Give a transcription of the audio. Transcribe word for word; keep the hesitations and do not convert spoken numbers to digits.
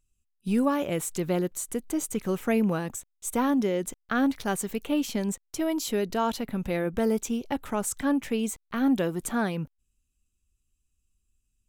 U I S developed statistical frameworks, standards, and classifications to ensure data comparability across countries and over time.